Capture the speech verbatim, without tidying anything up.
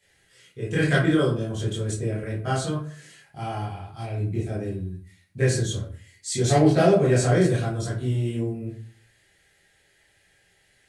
Eh, tres capítulos donde hemos hecho este repaso a, a la limpieza del, del sensor. Si os ha gustado, pues ya sabéis, dejadnos aquí un...